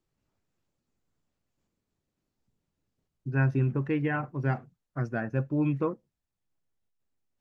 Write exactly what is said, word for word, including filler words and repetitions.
O sea, siento que ya, o sea, hasta ese punto